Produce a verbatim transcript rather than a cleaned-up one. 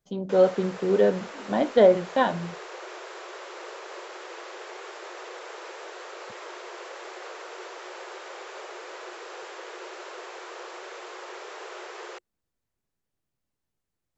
assim, pela pintura mais velho, sabe?